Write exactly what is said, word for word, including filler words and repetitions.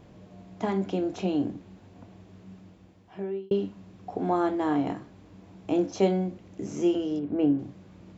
Tan Kim Ching, Hri Kumar Nair and Chen Zhiming